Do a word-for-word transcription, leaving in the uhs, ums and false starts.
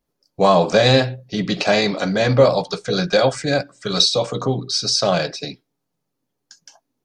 While there, he became a member of the Philadelphia Philosophical Society.